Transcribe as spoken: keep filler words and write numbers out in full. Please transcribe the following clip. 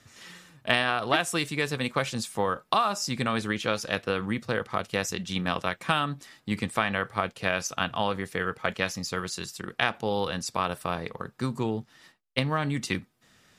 Uh, lastly, if you guys have any questions for us, you can always reach us at the replayer podcast at gmail dot com. You can find our podcast on all of your favorite podcasting services through Apple and Spotify or Google. And we're on YouTube.